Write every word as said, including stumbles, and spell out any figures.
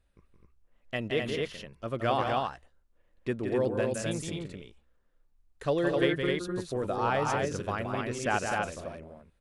and diction, and diction of a god. god. Did the Did world, the world then seem to me? Colored, Colored vapors before the eyes of the divinely dissatisfied one.